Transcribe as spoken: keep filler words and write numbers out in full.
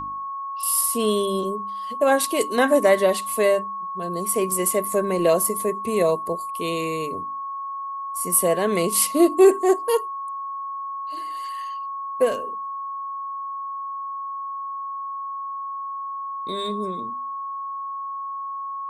Sim, eu acho que, na verdade, eu acho que foi, eu nem sei dizer se foi melhor ou se foi pior, porque, sinceramente, uhum.